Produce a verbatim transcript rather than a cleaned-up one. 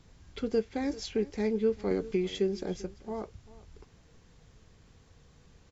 To the fans, we thank you for your patience and support.